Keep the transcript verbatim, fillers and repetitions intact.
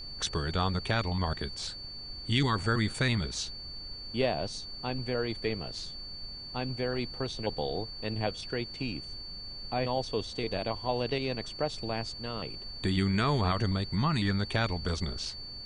expert on the cattle markets. You are very famous. Yes, I'm very famous. I'm very personable and have straight teeth. I also stayed at a Holiday Inn Express last night. Do you know how to make money in the cattle business?